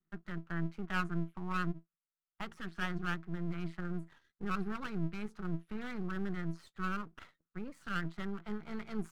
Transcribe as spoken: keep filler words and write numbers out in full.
looked at the two thousand four exercise recommendations, you know, it was really based on very limited stroke research, and, and, and, and